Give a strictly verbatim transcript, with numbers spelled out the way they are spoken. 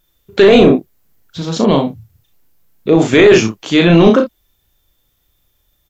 Tenho sensação não. Eu vejo que ele nunca